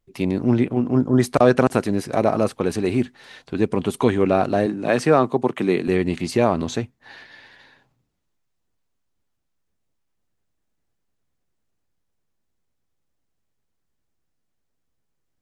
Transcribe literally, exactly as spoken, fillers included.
tienen un, li- un- un- un listado de transacciones a, la- a las cuales elegir. Entonces de pronto escogió la, la, de la de ese banco porque le, le beneficiaba, no sé.